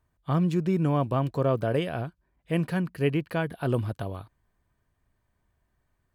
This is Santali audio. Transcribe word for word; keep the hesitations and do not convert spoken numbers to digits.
ᱟᱢ ᱡᱩᱫᱤ ᱱᱚᱣᱟ ᱵᱟᱢ ᱠᱚᱨᱟᱣ ᱫᱟᱲᱮᱭᱟᱜᱼᱟ, ᱮᱱᱠᱷᱟᱱ ᱠᱨᱮᱰᱤᱴ ᱠᱟᱨᱰ ᱟᱞᱚᱢ ᱦᱟᱛᱟᱣᱟ ᱾